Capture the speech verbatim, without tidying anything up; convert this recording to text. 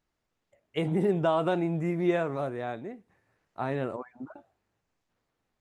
Emir'in dağdan indiği bir yer var yani. Aynen o.